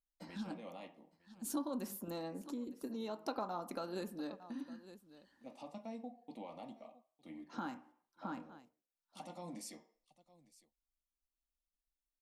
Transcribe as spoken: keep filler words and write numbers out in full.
メジャーではないと。そうですね。聞いてねやったかなって感じですね。だから戦いごっことは何かというと、はいはい、戦うんですよ。戦うんですよ。